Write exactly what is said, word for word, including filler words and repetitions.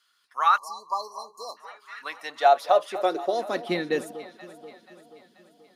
Brought to you by LinkedIn. LinkedIn Jobs helps you find the qualified candidates